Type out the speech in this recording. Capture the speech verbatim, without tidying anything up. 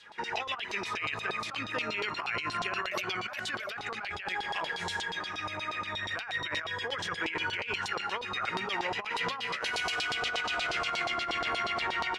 All I can say is that something nearby is generating a massive electromagnetic pulse. That may have forcibly engaged the program in the robot's buffer.